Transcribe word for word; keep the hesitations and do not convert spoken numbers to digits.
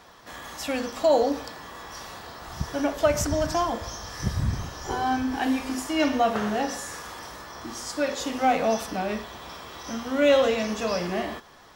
through the pull, they're not flexible at all. Um, and you can see I'm loving this. I'm switching right off now. I'm really enjoying it.